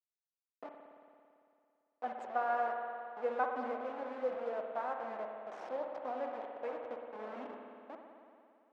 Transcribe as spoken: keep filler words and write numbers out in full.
Und zwar, wir machen hier immer wieder die Erfahrung, dass das so tolle Gespräche führen,